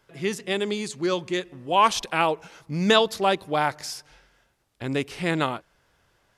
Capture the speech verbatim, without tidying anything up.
His enemies will get washed out, melt like wax, and they cannot